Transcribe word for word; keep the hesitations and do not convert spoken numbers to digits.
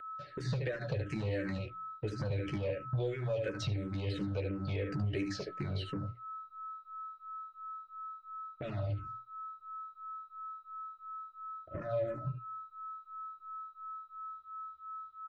उसको प्यार करती है या नहीं, उस तरह की है। वो भी बहुत अच्छी मूवी है, सुंदर मूवी है, तुम देख सकती हो उसको। हाँ। हाँ,